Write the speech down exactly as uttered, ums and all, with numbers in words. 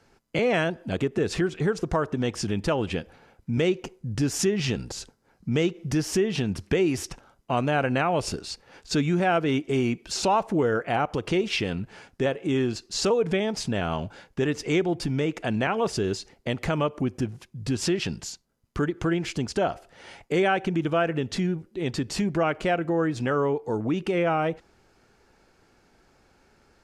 And now get this. Here's, here's the part that makes it intelligent. Make decisions. Make decisions based on that analysis. So you have a, a software application that is so advanced now that it's able to make analysis and come up with de- decisions. Pretty pretty interesting stuff. A I can be divided in two, into two broad categories, narrow or weak A I.